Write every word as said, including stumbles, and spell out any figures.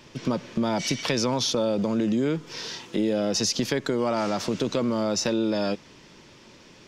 Ma, ma petite présence dans le lieu et euh, c'est ce qui fait que voilà, la photo comme celle